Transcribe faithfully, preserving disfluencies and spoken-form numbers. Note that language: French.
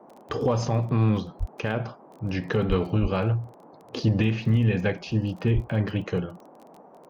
trois cent onze quatre du Code rural qui définit les activités agricoles.